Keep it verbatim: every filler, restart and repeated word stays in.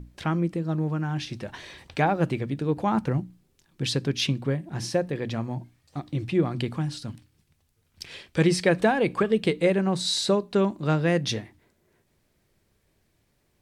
tramite la nuova nascita. Galati capitolo quattro, versetto cinque a sette, leggiamo in più anche questo. Per riscattare quelli che erano sotto la legge,